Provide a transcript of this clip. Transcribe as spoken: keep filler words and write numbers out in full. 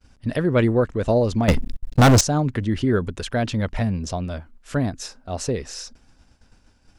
and everybody worked with all his might. Not a sound could you hear but the scratching of pens on the France, Alsace.